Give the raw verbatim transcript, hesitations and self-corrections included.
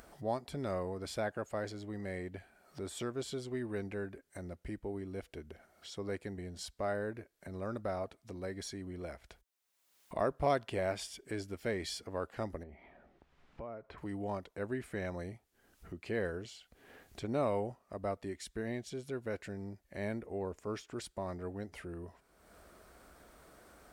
want to know the sacrifices we made, the services we rendered, and the people we lifted, so they can be inspired and learn about the legacy we left. Our podcast is the face of our company, but we want every family who cares to know about the experiences their veteran and or first responder went through